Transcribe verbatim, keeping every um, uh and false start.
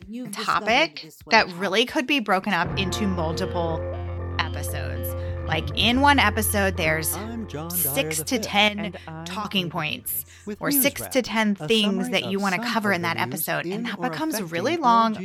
topic that really could be broken up into multiple episodes. Like in one episode, there's six to ten talking points or six to ten things that you want to cover in that episode. And that becomes really long,